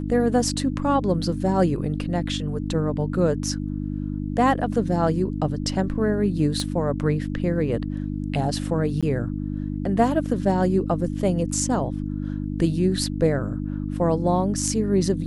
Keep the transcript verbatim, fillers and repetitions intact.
There are thus two problems of value in connection with durable goods. That of the value of a temporary use for a brief period, as for a year, and that of the value of a thing itself, the use bearer, for a long series of